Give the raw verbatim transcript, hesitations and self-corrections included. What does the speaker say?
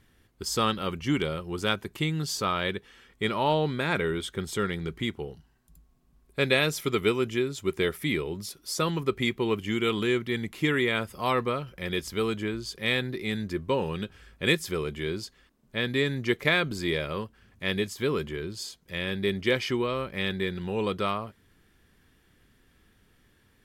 The son of Judah was at the king's side in all matters concerning the people. And as for the villages with their fields, some of the people of Judah lived in Kiriath Arba and its villages, and in Dibon and its villages, and in Jekabzeel and its villages, and in Jeshua and in Moladah,